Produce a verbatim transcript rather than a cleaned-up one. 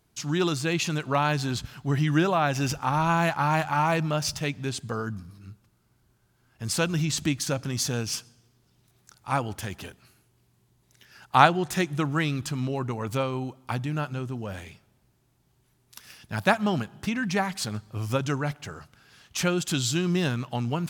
realization that rises where he realizes, I, I, I must take this burden. And suddenly he speaks up and he says, I will take it. I will take the ring to Mordor, though I do not know the way. Now at that moment, Peter Jackson, the director, chose to zoom in on one